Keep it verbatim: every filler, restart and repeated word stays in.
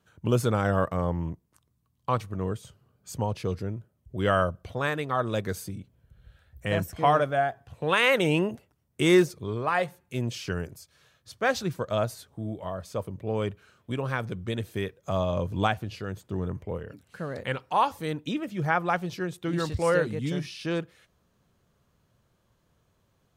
Melissa and I are um, entrepreneurs, small children. We are planning our legacy. And That's part good. of that planning is life insurance, especially for us who are self-employed. We don't have the benefit of life insurance through an employer. Correct. And often, even if you have life insurance through you your employer, you your... should